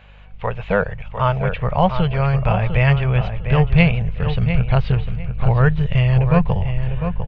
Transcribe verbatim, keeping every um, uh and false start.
for the third, on which we're also joined by banjoist Bill Payne for some percussive chords and a vocal.